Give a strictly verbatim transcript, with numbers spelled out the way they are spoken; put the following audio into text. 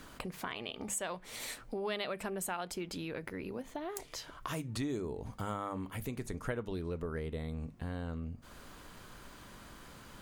confining. So when it would come to solitude, do you agree with that? I do. Um, I think it's incredibly liberating. Um,